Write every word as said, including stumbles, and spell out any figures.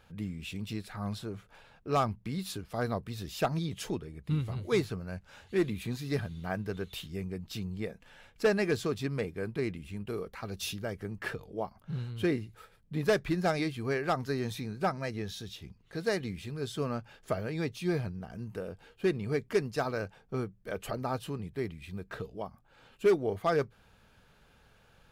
旅行其实常常是让彼此发现到彼此相异处的一个地方。嗯、为什么呢？因为旅行是一件很难得的体验跟经验，在那个时候，其实每个人对旅行都有他的期待跟渴望。嗯，所以你在平常也许会让这件事情让那件事情，可是在旅行的时候呢，反而因为机会很难得，所以你会更加的呃传达出你对旅行的渴望。所以我发觉